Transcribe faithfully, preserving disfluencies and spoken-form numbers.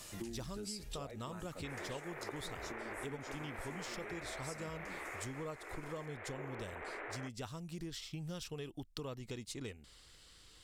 জাহাঙ্গীর তার নাম রাখেন জগৎ গোসাই এবং তিনি ভবিষ্যতের শাহজাহান যুবরাজ খুররামের জন্ম দেন, যিনি জাহাঙ্গীরের সিংহাসনের উত্তরাধিকারী ছিলেন।